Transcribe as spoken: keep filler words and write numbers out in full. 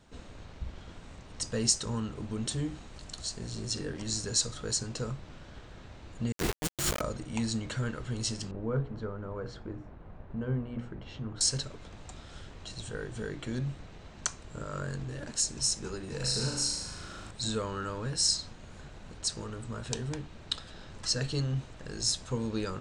It's based on Ubuntu, so as you can see there it uses their software center. And the file that uses your current operating system will work in Zorin O S with no need for additional setup, which is very very good. Uh, and the accessibility there, so that's Zorin O S. It's one of my favorite. Second is probably on